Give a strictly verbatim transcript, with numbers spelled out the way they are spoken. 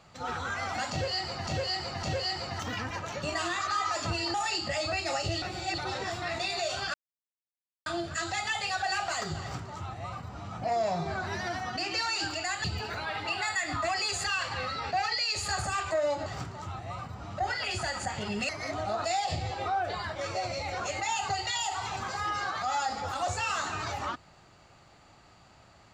Inahan na maghilnoy, driver niya, why hilnoy? Dili. Ang ang kanan nga malabal. Oh. Dili oy, kinani. Inanan pulis sa pulis sa sako. Pulisan sa helmet. Okay? Helmet, helmet. Oh, ako sa